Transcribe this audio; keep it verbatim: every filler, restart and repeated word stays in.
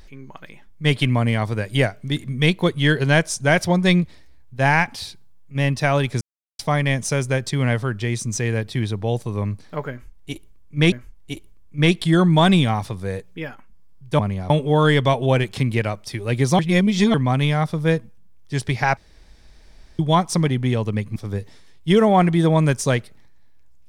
Making money. Making money off of that. Yeah. Make what you're, and that's, that's one thing, that mentality, because finance says that too. And I've heard Jason say that too. So both of them. Okay. It, make, okay. It, make your money off of it. Yeah. Don't, money off. Don't worry about what it can get up to. Like, as long as you get your money off of it, just be happy. You want somebody to be able to make off of it. You don't want to be the one that's like,